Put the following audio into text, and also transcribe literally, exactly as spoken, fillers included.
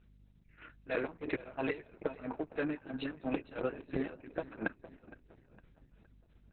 La langue était parlée par un groupe d'Amérindiens dans les terres brésilien du Panama.